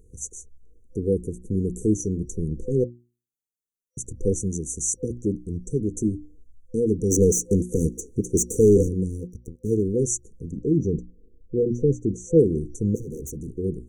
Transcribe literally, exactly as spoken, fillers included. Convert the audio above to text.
The work of communication between players to persons of suspected integrity, all the business, in fact, which was carried on now at the greater risk of the agent, were entrusted solely to members of the order.